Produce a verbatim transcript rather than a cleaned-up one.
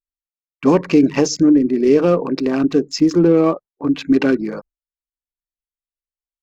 Dort ging Hess nun in die Lehre und lernte Ziseleur und Medailleur.